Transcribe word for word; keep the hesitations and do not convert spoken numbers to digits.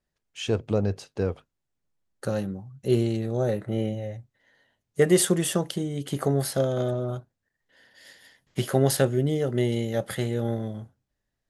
chère planète Terre. carrément. Et ouais, mais il y a des solutions qui, qui commencent à, qui commencent à venir, mais après, on,